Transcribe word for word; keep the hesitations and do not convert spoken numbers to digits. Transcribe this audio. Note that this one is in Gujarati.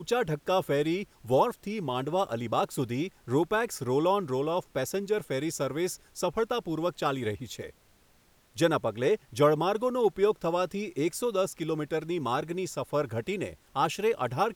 ઊંચા ઢક્કા ફેરી વ્હોર્ફથી માંડવા અલીબાગ સુધી ro pax roll on role of passenger ferry service સફળતાપૂર્વક ચાલી રહી છે, જેના પગલે જળમાર્ગોનો ઉપયોગ થવાથી એકસો દસ કિલોમીટરની માર્ગની સફર ઘટીને આશરે અઢાર